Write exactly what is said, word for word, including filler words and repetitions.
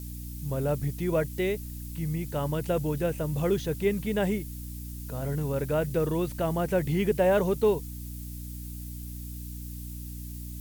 मला भीती वाटते की मी कामाचा बोजा सांभाळू शकेन की नाही, कारण वर्गात दररोज कामाचा ढीग तयार होतो.